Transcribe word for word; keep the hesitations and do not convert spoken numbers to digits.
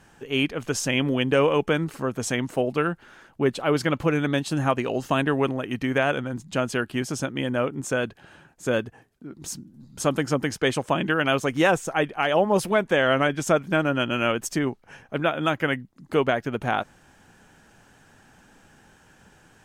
eight of the same window open for the same folder, which I was going to put in a mention how the old Finder wouldn't let you do that. And then John Siracusa sent me a note and said, said something, something spatial finder. And I was like, yes, I I almost went there. And I decided, no, no, no, no, no. It's too, I'm not, I'm not going to go back to the path.